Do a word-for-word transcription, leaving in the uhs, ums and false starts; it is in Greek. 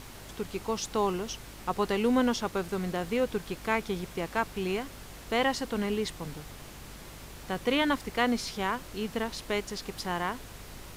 τουρκικός στόλος, αποτελούμενος από εβδομήντα δύο τουρκικά και αιγυπτιακά πλοία, πέρασε τον Ελίσποντο. Τα τρία ναυτικά νησιά, Ύδρα, Σπέτσες και Ψαρά,